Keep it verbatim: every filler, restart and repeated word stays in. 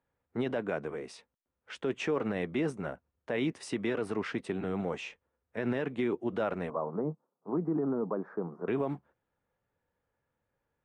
не догадываясь, что черная бездна таит в себе разрушительную мощь, энергию ударной волны, выделенную большим взрывом